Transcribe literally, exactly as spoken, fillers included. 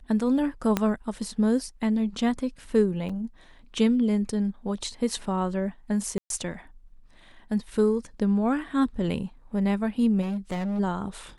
and under cover of his most energetic fooling, Jim Linton watched his father and sister, and fooled the more happily whenever he made them laugh.